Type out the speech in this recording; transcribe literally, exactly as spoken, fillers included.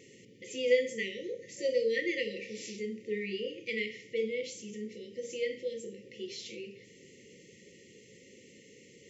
seasons now. So the one that I watched was season three, and I finished season four, because season four is about pastry.